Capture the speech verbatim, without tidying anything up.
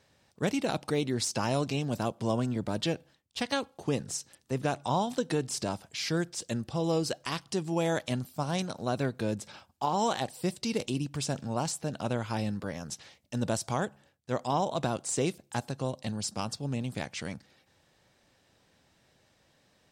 Ready to upgrade your style game without blowing your budget? Check out Quince. They've got all the good stuff, shirts and polos, activewear, and fine leather goods, all at fifty to eighty percent less than other high-end brands. And the best part? They're all about safe, ethical, and responsible manufacturing.